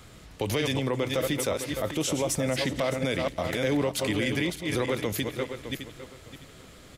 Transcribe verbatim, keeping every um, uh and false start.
Pod vedením Roberta Fica. A kto sú vlastne naši partneri a európski lídri s Robertom Ficom?